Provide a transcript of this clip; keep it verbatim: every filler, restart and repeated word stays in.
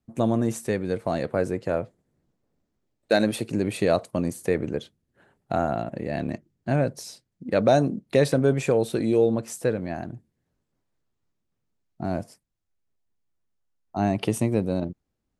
atlamanı isteyebilir falan yapay zeka. Düzenli bir şekilde bir şey atmanı isteyebilir. Ha, yani evet. Ya ben gerçekten böyle bir şey olsa iyi olmak isterim yani. Evet. Aynen kesinlikle denerim.